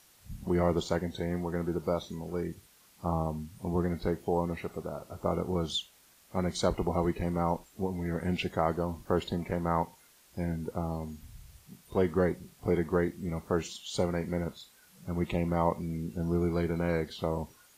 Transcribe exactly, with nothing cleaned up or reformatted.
we are the second team. We're going to be the best in the league. Um, and we're going to take full ownership of that. I thought it was unacceptable how we came out when we were in Chicago. First team came out and um, played great, played a great, you know, first seven, eight minutes. And we came out and, and really laid an egg. So